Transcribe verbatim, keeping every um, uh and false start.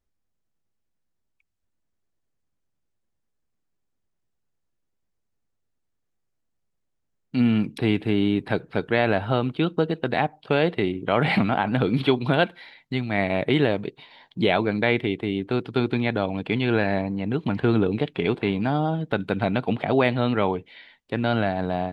Ừ, thì thì thật thật ra là hôm trước với cái tin áp thuế thì rõ ràng nó ảnh hưởng chung hết, nhưng mà ý là bị- dạo gần đây thì thì tôi tôi tôi tôi nghe đồn là kiểu như là nhà nước mình thương lượng các kiểu thì nó tình tình hình nó cũng khả quan hơn rồi, cho nên là là